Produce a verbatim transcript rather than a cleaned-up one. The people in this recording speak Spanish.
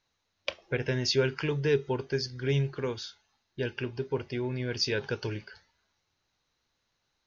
Perteneció al Club de Deportes Green Cross y al Club Deportivo Universidad Católica.